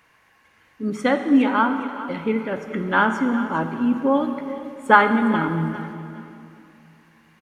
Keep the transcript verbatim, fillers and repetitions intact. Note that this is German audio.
Im selben Jahr erhielt das Gymnasium Bad Iburg seinen Namen.